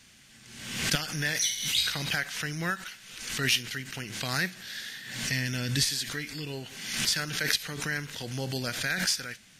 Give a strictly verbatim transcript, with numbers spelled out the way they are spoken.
dot net Compact Framework, version three point five. And uh, this is a great little sound effects program called Mobile F X that I